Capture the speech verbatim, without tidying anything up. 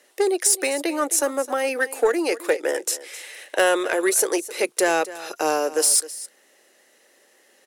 been expanding on some of my recording equipment. Um, I recently picked up uh, the